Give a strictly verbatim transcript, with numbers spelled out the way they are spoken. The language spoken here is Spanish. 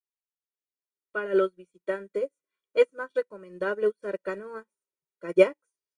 Para los visitantes, es más recomendable usar canoas, kayaks